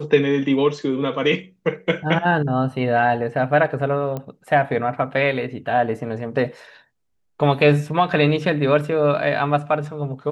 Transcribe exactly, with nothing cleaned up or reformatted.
tener el divorcio de una pareja. Ah, no, sí, dale. O sea, para que solo sea firmar papeles y tales, sino siempre. Como que supongo que al inicio del divorcio, eh, ambas partes son como que